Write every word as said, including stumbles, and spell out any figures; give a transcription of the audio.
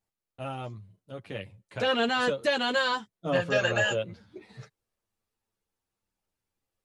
Um. Okay. Da-na-na, so, da-na-na. Oh, da-na-na.